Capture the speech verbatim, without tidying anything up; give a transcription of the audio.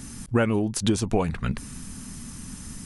Reynolds' disappointment.